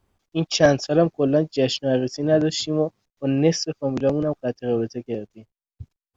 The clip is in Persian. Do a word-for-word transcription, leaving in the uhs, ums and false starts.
این چند سالم کلا جشن و عروسی نداشتیم و با نصف فامیلامونم قطع رابطه کردیم.